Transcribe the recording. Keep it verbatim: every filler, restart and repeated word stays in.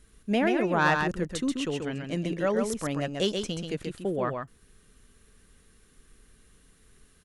Mary arrived with her two children in the early spring of eighteen fifty-four.